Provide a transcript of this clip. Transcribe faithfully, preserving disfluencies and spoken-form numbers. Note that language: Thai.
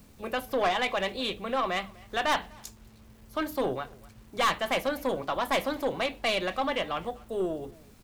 มึงจะสวยอะไรกว่านั้นอีกมึงนึกออกไหมแล้วแบบส้นสูงอะอยากจะใส่ส้นสูงแต่ว่าใส่ส้นสูงไม่เป็นแล้วก็มาเดือดร้อนพวกกู